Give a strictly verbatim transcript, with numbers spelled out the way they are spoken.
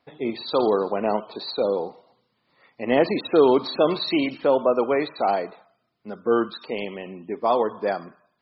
a sower went out to sow. And as he sowed, some seed fell by the wayside, and the birds came and devoured them.